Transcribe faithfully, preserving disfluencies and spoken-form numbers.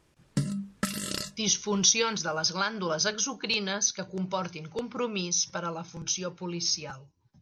Disfuncions de les glàndules exocrines que comportin compromís per a la funció policial.